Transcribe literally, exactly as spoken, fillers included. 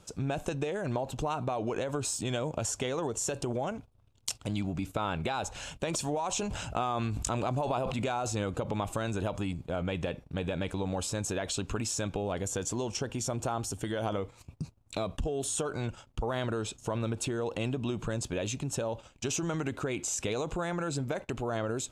method there and multiply it by whatever, you know, a scalar with set to one, and you will be fine. Guys, thanks for watching. Um, I'm, I'm hope I helped you guys. You know, a couple of my friends that helped me uh, made that made that make a little more sense. It's actually pretty simple. Like I said, it's a little tricky sometimes to figure out how to uh, pull certain parameters from the material into blueprints. But as you can tell, just remember to create scalar parameters and vector parameters